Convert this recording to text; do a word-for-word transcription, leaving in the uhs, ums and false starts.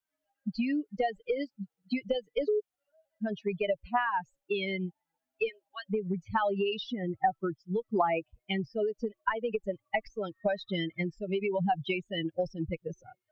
do does is do, does Israel country get a pass in in what the retaliation efforts look like? And so it's an I think it's an excellent question, and so maybe we'll have Jason Olson pick this up.